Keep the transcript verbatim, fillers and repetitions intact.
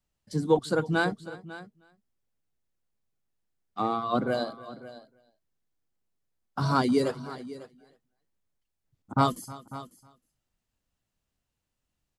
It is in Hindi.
मैसेज बॉक्स रखना है और हाँ ये रखना है हाँ हाँ